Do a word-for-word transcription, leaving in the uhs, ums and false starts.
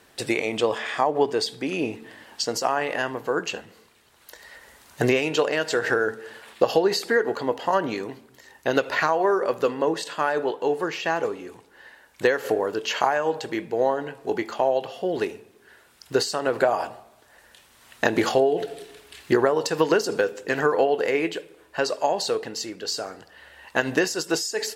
to the angel, "How will this be, since I am a virgin?" And the angel answered her, "The Holy Spirit will come upon you, and the power of the Most High will overshadow you. Therefore, the child to be born will be called Holy, the Son of God. And behold, your relative Elizabeth, in her old age, has also conceived a son, and this is the sixth